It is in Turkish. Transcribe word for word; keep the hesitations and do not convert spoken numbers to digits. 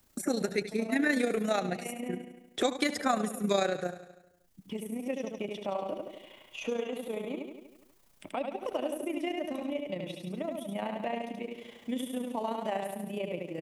Nasıldı peki? Hemen yorumunu almak istiyorum. Ee, Çok geç kalmışsın bu arada. Kesinlikle çok geç kaldım. Şöyle söyleyeyim. Ay bu kadar hızlı bileceğini de tahmin etmemiştim biliyor musun? Yani belki bir Müslüm falan dersin diye bekledim.